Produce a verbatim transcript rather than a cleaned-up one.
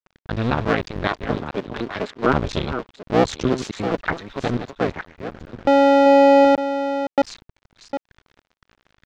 and elaborating that point as gravity, Wall Street secured at